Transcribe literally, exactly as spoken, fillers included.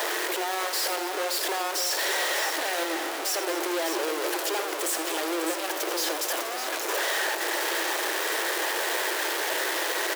glas, halvglasglas, eh, som en del i Atlantis som hela julen heter på Svenska.